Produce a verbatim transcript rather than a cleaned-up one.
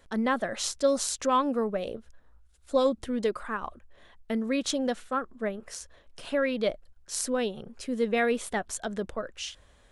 Another, still stronger wave flowed through the crowd, and reaching the front ranks, carried it, swaying, to the very steps of the porch.